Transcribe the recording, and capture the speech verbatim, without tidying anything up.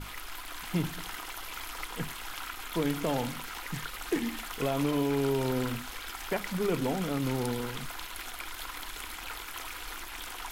Pô, então, lá no... perto do Leblon, né, no...